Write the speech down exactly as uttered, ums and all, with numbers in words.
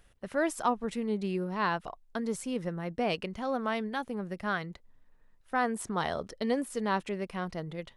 The first opportunity you have, undeceive him, I beg, and tell him I am nothing of the kind." Franz smiled. An instant after the Count entered.